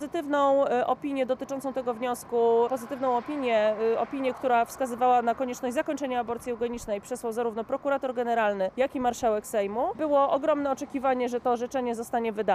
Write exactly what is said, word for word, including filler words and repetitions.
Pozytywną opinię dotyczącą tego wniosku, pozytywną opinię, opinię, która wskazywała na konieczność zakończenia aborcji eugenicznej, przesłał zarówno prokurator generalny, jak i marszałek Sejmu. Było ogromne oczekiwanie, że to orzeczenie zostanie wydane.